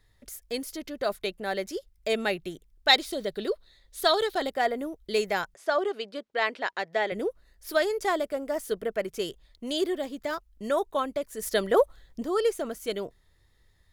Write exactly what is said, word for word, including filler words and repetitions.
Massachusetts institute of technology, MIT, పరిశోధకులు సౌర ఫలకాలను లేదా సౌర విద్యుత్ ప్లాంట్ల అద్దాలను స్వయంచాలకంగా శుభ్రపరిచే నీరు రహిత, నో కాంటాక్ట్ సిస్టమ్లో ధూళి సమస్యను